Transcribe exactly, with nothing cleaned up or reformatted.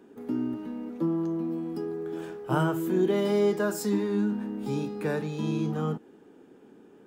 溢れ出す光の